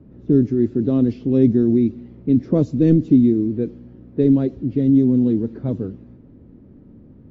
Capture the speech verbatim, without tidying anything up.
surgery for Donna Schlager. We entrust them to you that they might genuinely recover.